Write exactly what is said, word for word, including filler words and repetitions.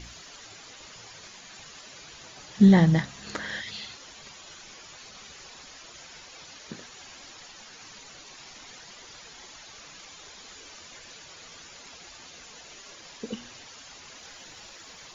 Lana.